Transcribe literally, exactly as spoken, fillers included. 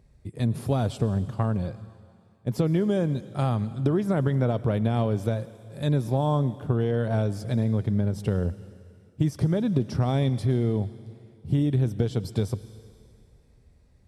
enfleshed or incarnate. And so Newman, um, the reason I bring that up right now is that in his long career as an Anglican minister, he's committed to trying to heed his bishop's discipline